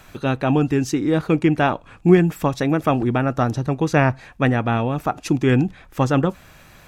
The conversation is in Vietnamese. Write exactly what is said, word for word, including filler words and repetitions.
Cảm ơn tiến sĩ Khương Kim Tạo, nguyên Phó Chánh Văn phòng Ủy ban An toàn Giao thông Quốc gia và nhà báo Phạm Trung Tuyến, Phó Giám đốc